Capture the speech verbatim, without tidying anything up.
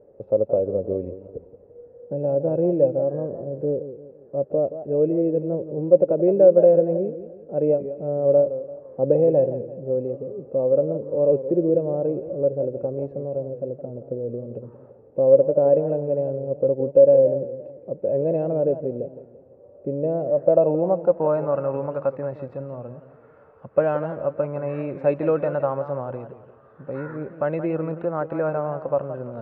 സ്ഥലത്തായിരുന്നു ജോലി? അല്ല, അതറിയില്ല. കാരണം ഇത് പാപ്പ ജോലി ചെയ്തിരുന്ന മുമ്പത്തെ കബീലിൻ്റെ അവിടെ ആയിരുന്നെങ്കിൽ അറിയാം, അവിടെ അബഹയിലായിരുന്നു ജോലിയൊക്കെ. ഇപ്പോൾ അവിടെ നിന്ന് ഒത്തിരി ദൂരം മാറി ഉള്ളൊരു സ്ഥലത്ത്, കമീസ് എന്ന് പറയുന്ന സ്ഥലത്താണ് ഇപ്പോൾ ജോലി കൊണ്ടിരുന്നത്. അപ്പോൾ അവിടുത്തെ കാര്യങ്ങൾ എങ്ങനെയാണ്, അപ്പയുടെ കൂട്ടുകാരായാലും അപ്പം എങ്ങനെയാണെന്ന് അറിയത്തില്ല. പിന്നെ അപ്പയുടെ റൂമൊക്കെ പോയെന്ന് പറഞ്ഞു, റൂമൊക്കെ കത്തി നശിച്ചെന്ന് പറഞ്ഞു. അപ്പോഴാണ് അപ്പം ഇങ്ങനെ ഈ സൈറ്റിലോട്ട് തന്നെ താമസം മാറിയത്. അപ്പോൾ ഈ പണി തീർന്നിട്ട് നാട്ടിൽ വരാമെന്നൊക്കെ പറഞ്ഞിരുന്നത്.